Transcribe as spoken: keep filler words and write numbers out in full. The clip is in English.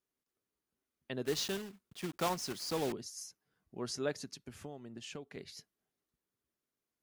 In addition, two concert soloists were selected to perform in the showcase.